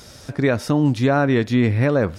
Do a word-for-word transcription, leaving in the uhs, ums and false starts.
A criação diária de relevância